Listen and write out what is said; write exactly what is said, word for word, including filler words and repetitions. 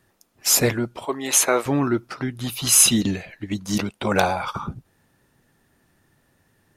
C'est le premier savon le plus difficile, lui dit le tôlard.